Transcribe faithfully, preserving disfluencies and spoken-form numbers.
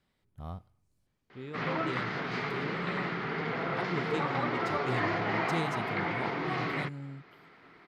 Đó. Ví dụ có tiền áp lực khi mà mình được trả tiền, mình chê sản phẩm của họ, khen